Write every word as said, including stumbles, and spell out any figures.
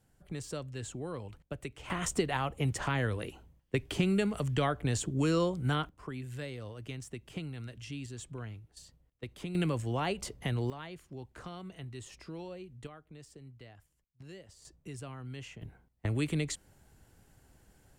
darkness of this world, but to cast it out entirely. The kingdom of darkness will not prevail against the kingdom that Jesus brings. The kingdom of light and life will come and destroy darkness and death. This is our mission, and we can experience